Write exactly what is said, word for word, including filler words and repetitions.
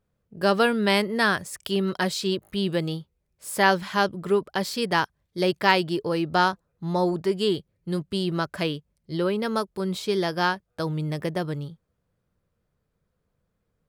ꯒꯚꯔꯃꯦꯟꯠꯅ scheme ꯑꯁꯤ ꯄꯤꯕꯅꯤ, self help group ꯑꯁꯤꯗ ꯂꯩꯀꯥꯏꯒꯤ ꯑꯣꯏꯕ ꯃꯧꯗꯒꯤ ꯅꯨꯄꯤꯃꯈꯩ ꯂꯣꯏꯅꯃꯛ ꯄꯨꯟꯁꯤꯜꯂꯒ ꯇꯧꯃꯤꯟꯅꯒꯗꯕꯅꯤ꯫